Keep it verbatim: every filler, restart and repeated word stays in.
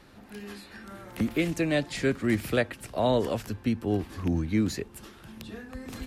The internet should reflect all of the people who use it.